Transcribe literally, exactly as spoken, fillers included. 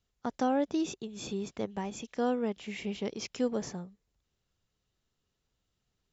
Authorities insist that bicycle registration is cumbersome.